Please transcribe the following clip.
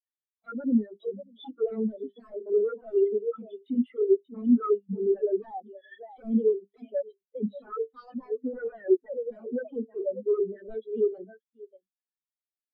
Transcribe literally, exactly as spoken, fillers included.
However, the people on the side of the river is two trees, one green and the other red, standing in the thicket, and so far back to the road that without looking for them, we would never see them.